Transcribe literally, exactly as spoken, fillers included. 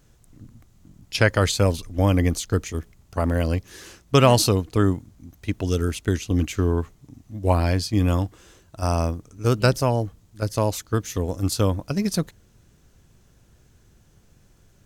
check ourselves, one, against Scripture primarily, but also through people that are spiritually mature, wise, you know. Uh, th- that's all. That's all scriptural, and so I think it's okay.